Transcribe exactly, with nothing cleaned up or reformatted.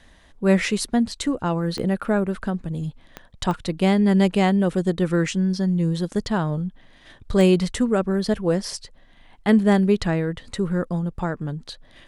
where she spent two hours in a crowd of company, talked again and again over the diversions and news of the town, played two rubbers at whist, and then retired to her own apartment,